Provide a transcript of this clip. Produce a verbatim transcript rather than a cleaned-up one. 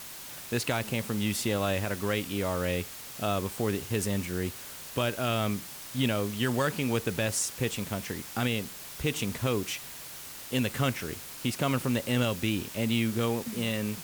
This guy came from U C L A, had a great E R A uh, before the, his injury. But, um, you know, you're working with the best pitching country. I mean, pitching coach in the country. He's coming from the M L B, and you go in